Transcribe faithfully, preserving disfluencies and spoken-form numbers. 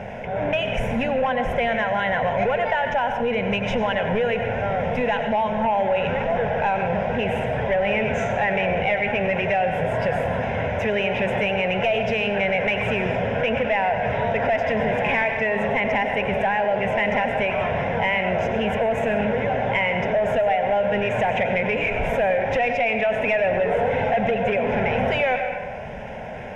makes you want to stay on that line that long? What about Joss Whedon makes you want to really do that long haul wait? Um, he's brilliant. I mean, everything that he does is just, it's really interesting and engaging, and it makes you think about the questions. His characters are fantastic, his dialogue is fantastic, and he's awesome. And also, I love the new Star Trek movie. So J J and Joss together was a big deal for me. So you're